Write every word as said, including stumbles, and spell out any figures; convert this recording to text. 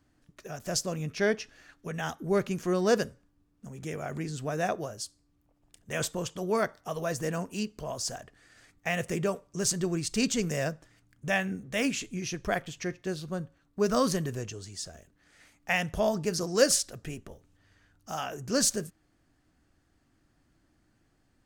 uh, Thessalonian church were not working for a living. And we gave our reasons why that was. They're supposed to work, otherwise they don't eat, Paul said. And if they don't listen to what he's teaching there, then they sh- you should practice church discipline with those individuals, he's saying. And Paul gives a list of people, a uh, list of